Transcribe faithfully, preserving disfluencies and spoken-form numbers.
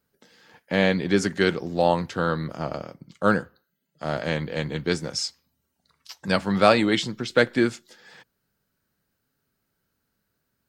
And it is a good long-term uh, earner uh, and, and in business. Now, from a valuation perspective,